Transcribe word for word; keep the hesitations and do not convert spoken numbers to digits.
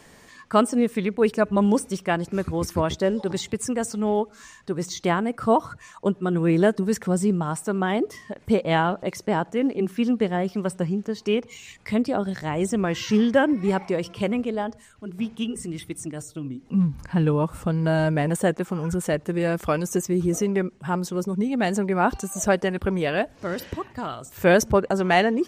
Konstantin Philippou, ich glaube, man muss dich gar nicht mehr groß vorstellen. Du bist Spitzengastronom, du bist Sternekoch und Manuela, du bist quasi Mastermind, P R-Expertin in vielen Bereichen, was dahinter steht. Könnt ihr eure Reise mal schildern? Wie habt ihr euch kennengelernt und wie ging es in die Spitzengastronomie? Hallo auch von meiner Seite, von unserer Seite. Wir freuen uns, dass wir hier sind. Wir haben sowas noch nie gemeinsam gemacht. Das ist heute eine Premiere. First Podcast. First Podcast, also meiner nicht.